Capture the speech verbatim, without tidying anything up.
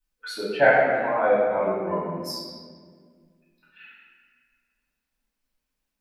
So chapter five out of Romans.